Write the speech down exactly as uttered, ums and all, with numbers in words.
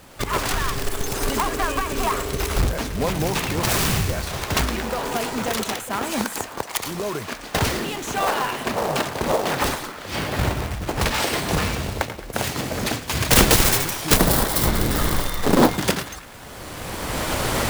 One more kill, yes. You've got fighting down to science. Reloading. Being shot at.